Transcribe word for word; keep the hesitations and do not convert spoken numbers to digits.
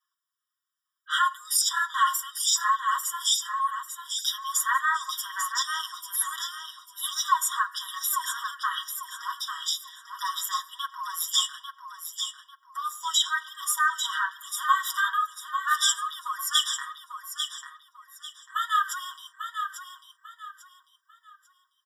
هنوز چند لحظه بیشتر افزایش که پسرم متوجه حضور یکی از همکلاسی‌های محبوبش در زمین بازی شد. با خوشحالی به سمت همدیگه رفتن و مشغول بازی شدن. منم روی نیم